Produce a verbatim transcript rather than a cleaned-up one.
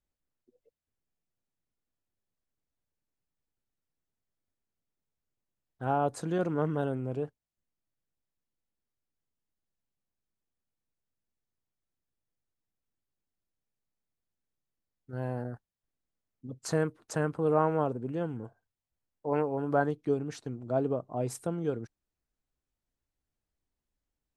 Ha, hatırlıyorum lan ben onları. He. Bu Temp Temple Run vardı biliyor musun? Onu, onu ben ilk görmüştüm. Galiba Ice'ta mı görmüştüm?